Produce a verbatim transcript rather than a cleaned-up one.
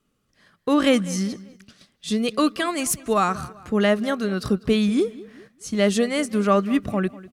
aurait dit « Je n'ai aucun espoir pour l'avenir de notre pays si la jeunesse d'aujourd'hui prend le